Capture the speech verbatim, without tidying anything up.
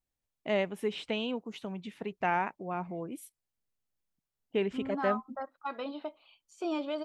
É, vocês têm o costume de fritar o arroz, que ele fica até. Não, deve ficar bem diferente. Sim, às vezes